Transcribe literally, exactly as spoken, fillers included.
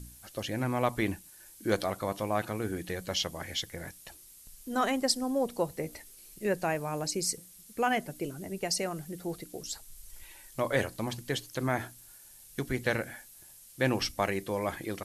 Tosiaan nämä Lapin yöt alkavat olla aika lyhyitä jo tässä vaiheessa kevättä. No entäs nuo muut kohteet yötaivaalla, siis planeettatilanne, mikä se on nyt huhtikuussa? No ehdottomasti tietysti tämä Jupiter-Venus-pari tuolla ilta